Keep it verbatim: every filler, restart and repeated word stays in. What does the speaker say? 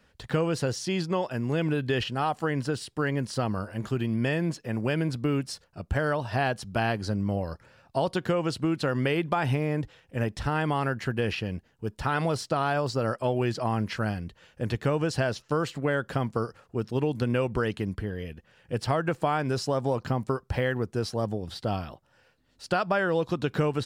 Tecovas has seasonal and limited edition offerings this spring and summer, including men's and women's boots, apparel, hats, bags, and more. All Tecovas boots are made by hand in a time-honored tradition with timeless styles that are always on trend. And Tecovas has first wear comfort with little to no break-in period. It's hard to find this level of comfort paired with this level of style. Stop by your local Tecovas